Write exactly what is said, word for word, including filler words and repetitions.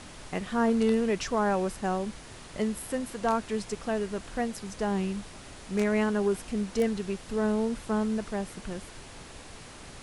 At high noon a trial was held, and since the doctors declared that the prince was dying, Mariana was condemned to be thrown from the precipice.